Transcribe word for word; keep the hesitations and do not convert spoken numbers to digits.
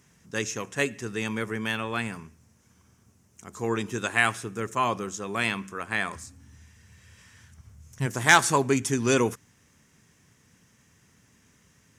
they shall take to them every man a lamb, according to the house of their fathers, a lamb for a house. And if the household be too little,